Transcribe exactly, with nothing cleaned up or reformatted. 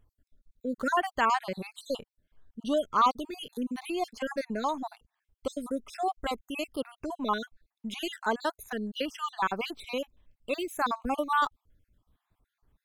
ઉઘાડતા રહે છે. જો આદમી ઇન્દ્રિયજડ ન હોય તો વૃક્ષો પ્રત્યેક ઋતુમાં જે અલગ સંદેશો લાવે છે એ સાંભળવા